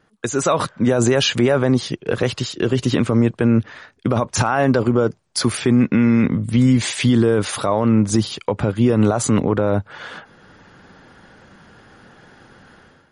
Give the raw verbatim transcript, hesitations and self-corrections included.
Es ist auch ja sehr schwer, wenn ich richtig, richtig informiert bin, überhaupt Zahlen darüber zu finden, wie viele Frauen sich operieren lassen oder